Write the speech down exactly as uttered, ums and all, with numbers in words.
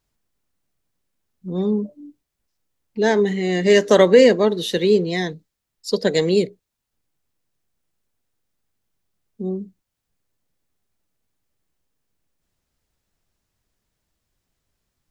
مم. لا، ما هي هي طربية برضو شيرين يعني، صوتها جميل. مم.